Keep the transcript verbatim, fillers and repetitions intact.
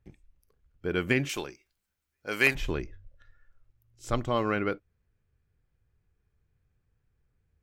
But eventually, eventually, sometime around about